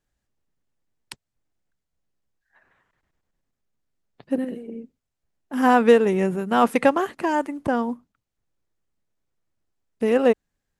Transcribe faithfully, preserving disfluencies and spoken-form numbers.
Peraí. Ah, beleza. Não, fica marcado então. Beleza.